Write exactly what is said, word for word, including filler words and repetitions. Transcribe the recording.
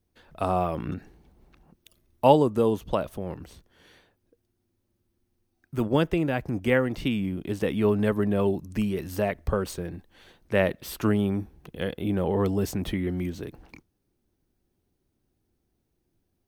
um, all of those platforms. The one thing that I can guarantee you is that you'll never know the exact person that stream, uh, you know, or listen to your music.